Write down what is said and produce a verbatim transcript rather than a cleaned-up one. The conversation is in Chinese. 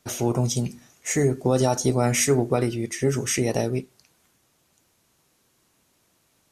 服务中心，是国家机关事务管理局直属事业单位。